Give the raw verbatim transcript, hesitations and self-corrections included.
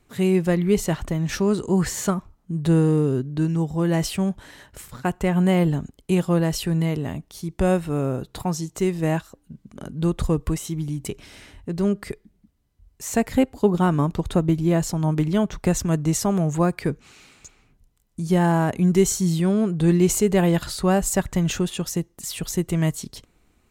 réévaluer certaines choses au sein de, de nos relations fraternelles et relationnelles qui peuvent euh, transiter vers d'autres possibilités. Donc, sacré programme hein, pour toi Bélier, ascendant Bélier. En tout cas, ce mois de décembre, on voit que il y a une décision de laisser derrière soi certaines choses sur ces, sur ces thématiques.